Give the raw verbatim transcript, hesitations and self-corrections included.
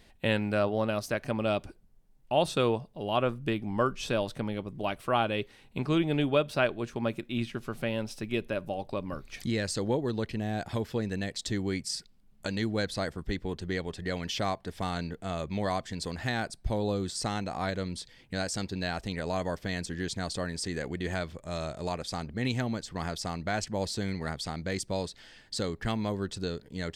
and uh, we'll announce that coming up. Also, a lot of big merch sales coming up with Black Friday, including a new website, which will make it easier for fans to get that Vol Club merch. Yeah, so what we're looking at, hopefully in the next two weeks, a new website for people to be able to go and shop to find uh, more options on hats, polos, signed items. You know, that's something that I think a lot of our fans are just now starting to see, that we do have uh, a lot of signed mini helmets. We're going to have signed basketball soon. We're going to have signed baseballs. So come over to the, you know,